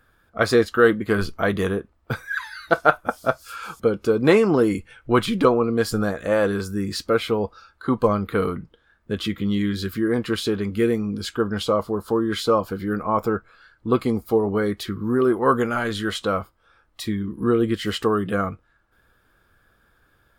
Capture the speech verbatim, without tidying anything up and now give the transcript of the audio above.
I say it's great because I did it. But uh, namely, what you don't want to miss in that ad is the special coupon code that you can use if you're interested in getting the Scrivener software for yourself. If you're an author looking for a way to really organize your stuff, to really get your story down.